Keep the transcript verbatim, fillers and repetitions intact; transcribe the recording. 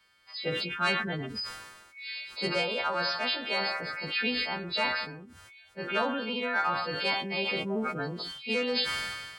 fifty-five minutes. Today, our special guest is Catrice M. Jackson, the global leader of the Get Naked movement, fearless